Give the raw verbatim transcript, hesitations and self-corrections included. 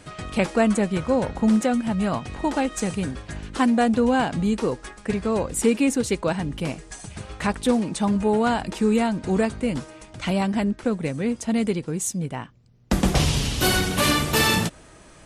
객관적이고 공정하며 포괄적인 한반도와 미국 그리고 세계 소식과 함께 각종 정보와 교양, 오락 등 다양한 프로그램을 전해드리고 있습니다.